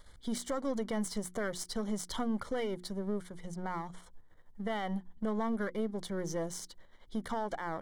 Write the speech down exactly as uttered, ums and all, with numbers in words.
He struggled against his thirst till his tongue clave to the roof of his mouth. Then, no longer able to resist, he called out,